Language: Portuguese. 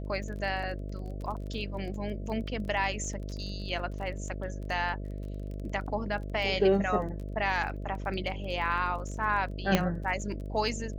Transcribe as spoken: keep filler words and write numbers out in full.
coisa da, do ok, vamos, vamos, vamos quebrar isso aqui. Ela traz essa coisa da, da cor da pele pra, pra, pra família real, sabe? Uhum. Ela traz coisas,